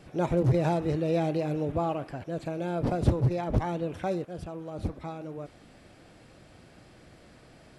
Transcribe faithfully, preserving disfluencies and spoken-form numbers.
نحن في هذه الليالي المباركة نتنافس في أفعال الخير، نسأل الله سبحانه وتعالى